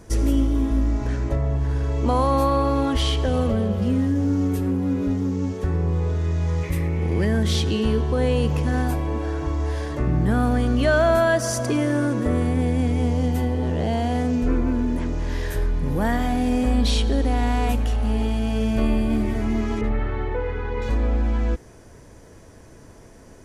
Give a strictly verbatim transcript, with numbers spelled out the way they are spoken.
More sure of you. Will she wake up knowing you're still there? And why should I care?